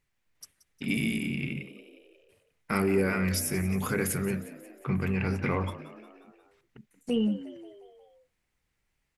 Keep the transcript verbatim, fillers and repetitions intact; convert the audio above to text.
y había este, mujeres también, compañeras de trabajo. Sí.